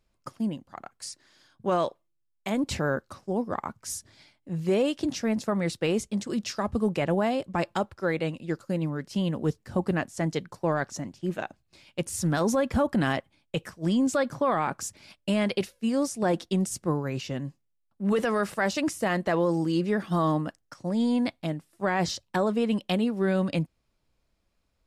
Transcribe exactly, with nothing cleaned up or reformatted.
cleaning products. Well, enter Clorox. They can transform your space into a tropical getaway by upgrading your cleaning routine with coconut-scented Clorox Scentiva. It smells like coconut, it cleans like Clorox, and it feels like inspiration. With a refreshing scent that will leave your home clean and fresh, elevating any room in